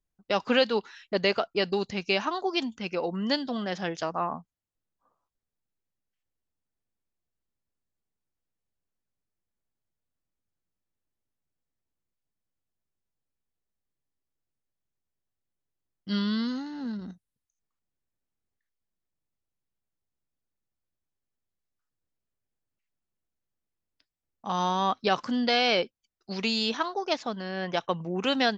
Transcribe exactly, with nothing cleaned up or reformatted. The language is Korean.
야, 그래도, 야, 내가, 야, 너 되게 한국인 되게 없는 동네 살잖아. 음, 아, 야, 근데 우리 한국에서는 약간 모르면